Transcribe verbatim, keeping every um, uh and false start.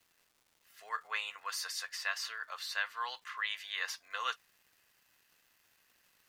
Fort Wayne was the successor of several previous military